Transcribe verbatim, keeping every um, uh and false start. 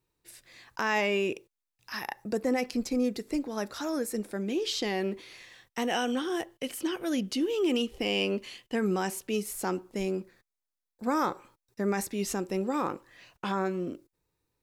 I, I, but then I continued to think, well, I've got all this information and I'm not, it's not really doing anything. There must be something wrong. There must be something wrong. Um,